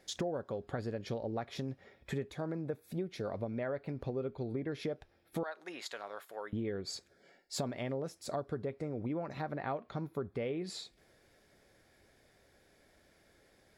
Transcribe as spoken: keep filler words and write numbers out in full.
historical presidential election to determine the future of American political leadership for at least another four years. Some analysts are predicting we won't have an outcome for days,